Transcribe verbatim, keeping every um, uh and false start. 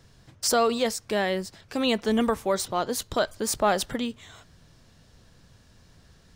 So yes, guys, coming at the number four spot. This put this spot is pretty